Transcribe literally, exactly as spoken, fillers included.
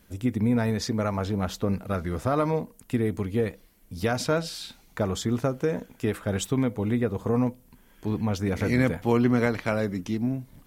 Δική τιμή να είναι σήμερα μαζί μας στον Ραδιοθάλαμο. Κύριε Υπουργέ, γεια σας, καλώς ήλθατε και ευχαριστούμε πολύ για το χρόνο που μας διαθέτετε. Είναι πολύ μεγάλη χαρά η δική μου